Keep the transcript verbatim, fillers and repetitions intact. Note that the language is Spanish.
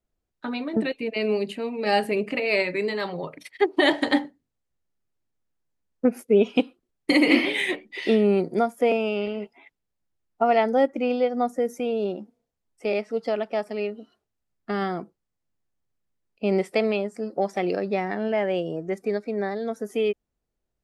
A mí me entretienen mucho, me hacen creer en el amor. Sí. Y no sé, hablando de thriller, no sé si, si he escuchado la que va a salir ah, en este mes o salió ya la de Destino Final, no sé si